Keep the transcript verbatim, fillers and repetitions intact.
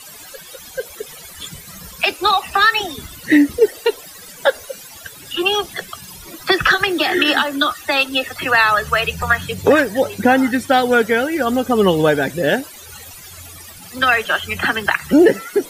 It's not funny. Can you just come and get me? I'm not staying here for two hours waiting for my shift. Wait, what? Can't you just start work early? I'm not coming all the way back there. No, Josh, you're coming back.